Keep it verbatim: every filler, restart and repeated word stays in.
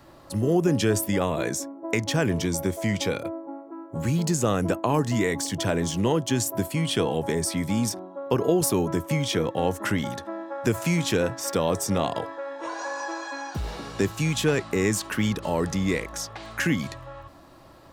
It's more than just the eyes, it challenges the future. We designed the R D X to challenge not just the future of S U Vs, but also the future of Creed. The future starts now. The future is Creed R D X. Creed.